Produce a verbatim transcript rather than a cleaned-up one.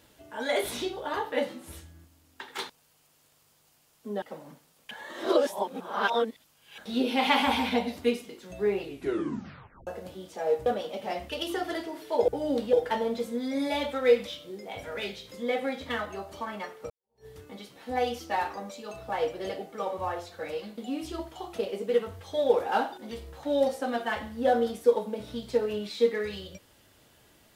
And let's see what happens. No, come on. Yeah, this looks really good. Like a mojito. Yummy. Okay, get yourself a little fork. Oh, yuck. And then just leverage, leverage, leverage out your pineapple. And just place that onto your plate with a little blob of ice cream. Use your pocket as a bit of a pourer and just pour some of that yummy sort of mojito-y, sugary